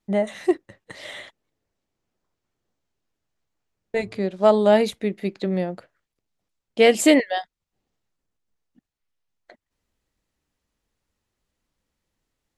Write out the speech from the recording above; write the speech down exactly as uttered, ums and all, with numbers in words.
Ne? Bekir. Vallahi hiçbir fikrim yok. Gelsin mi?